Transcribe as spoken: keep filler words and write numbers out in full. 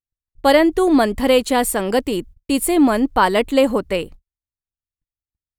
परंतु मंथरेच्या संगतीत तिचे मन पालटले होते.